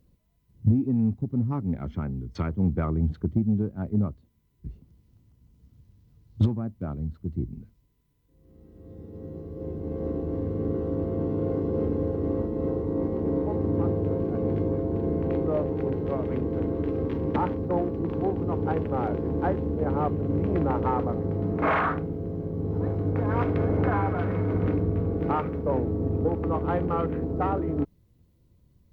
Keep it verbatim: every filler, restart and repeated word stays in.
Die in Kopenhagen erscheinende Zeitung Berlingske Tidende erinnert. Soweit Berlingske Tidende. Achtung, ich rufe noch einmal. Als wir haben Wienerhaberin. Wir haben Wienerhaberin. Achtung, ich rufe noch einmal Stalin.